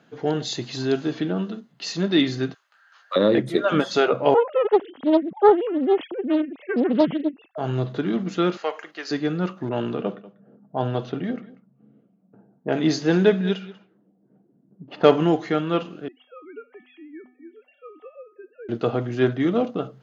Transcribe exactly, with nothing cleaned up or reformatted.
iPhone sekizlerde filandı. İkisini de izledim. Bayağı yine mesela anlatılıyor. Bu sefer farklı gezegenler kullanılarak anlatılıyor. Yani izlenilebilir. Kitabını okuyanlar daha güzel diyorlar da